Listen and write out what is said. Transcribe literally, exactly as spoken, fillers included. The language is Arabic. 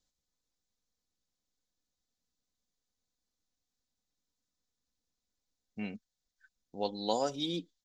مم. والله